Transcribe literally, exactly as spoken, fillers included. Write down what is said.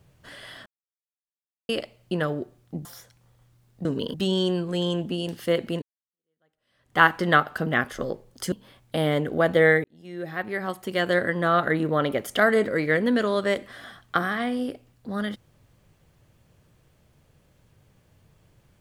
you know, to me, being lean, being fit, being like that did not come natural to me. And whether you have your health together or not, or you want to get started, or you're in the middle of it, I wanted